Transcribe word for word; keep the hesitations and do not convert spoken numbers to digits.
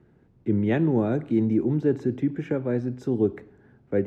Im Januar gehen die Umsätze typischerweise zurück, weil